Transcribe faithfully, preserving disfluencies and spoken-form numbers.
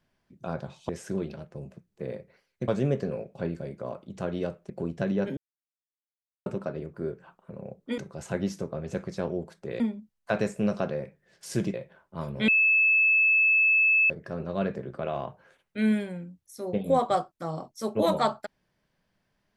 あ、だすごいなと思って、初めての海外がイタリアって、こうイタリアとかでよく、あの、うん、とか詐欺師とかめちゃくちゃ多くて、うん、地下鉄の中でスリで、あの、うん、流れてるから、うん、そう、怖かった。そう、怖かった。